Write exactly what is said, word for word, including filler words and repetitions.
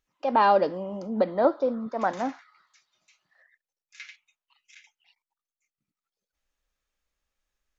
cái bao đựng bình nước cho, cho mình á.